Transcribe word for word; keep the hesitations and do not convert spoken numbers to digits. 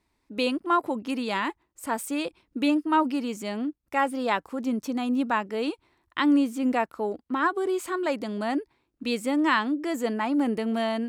Bank मावख'गिरिआ सासे bank मावगिरिजों गाज्रि आखु दिन्थिनायनि बागै आंनि जिंगाखौ माबोरै सामलायदोंमोन, बेजों आं गोजोन्नाय मोनदोंमोन।